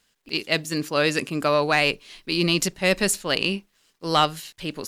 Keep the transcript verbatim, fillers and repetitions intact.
it ebbs and flows, it can go away, but you need to purposefully love people